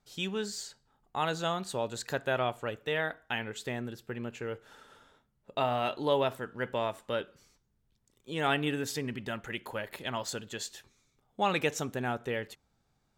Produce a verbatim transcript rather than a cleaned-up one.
he was on his own, so I'll just cut that off right there. I understand that it's pretty much a uh, low-effort ripoff, but, you know, I needed this thing to be done pretty quick, and also to just wanted to get something out there to